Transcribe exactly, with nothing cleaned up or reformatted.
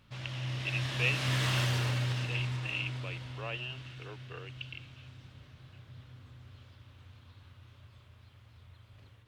It is based on the same name by Brian Thorberg.